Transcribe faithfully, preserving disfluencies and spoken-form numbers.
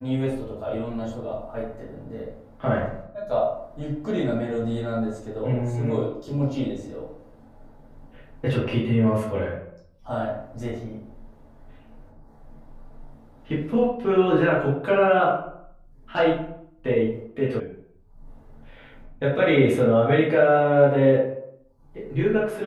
ニーウエストとかいろんな人が入ってるんで、はい、なんかゆっくりなメロディーなんですけど、すごい気持ちいいですよ。え、ちょっと聞いてみます、これ。はい、ぜひ。ヒップホップをじゃあここから入っていってと、やっぱりそのアメリカで留学する